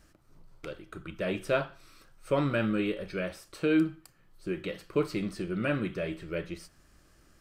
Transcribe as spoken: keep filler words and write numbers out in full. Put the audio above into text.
but it could be data, from memory address two, so it gets put into the memory data register.